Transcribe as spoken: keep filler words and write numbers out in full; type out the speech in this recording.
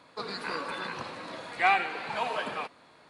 Got it. No way.